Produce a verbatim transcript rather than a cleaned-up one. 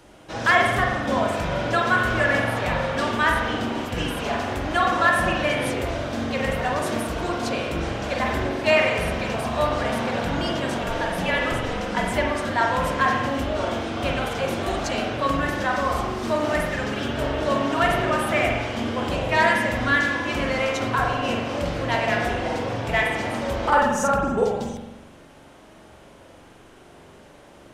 Alza tu voz. No más violencia, no más injusticia, no más silencio. Que nuestra voz se escuche, que las mujeres, que los hombres, que los niños, que los ancianos alcemos la voz al mundo. Que nos escuchen con nuestra voz, con nuestro grito, con nuestro hacer, porque cada ser humano tiene derecho a vivir una gran vida. Gracias. Alza tu voz.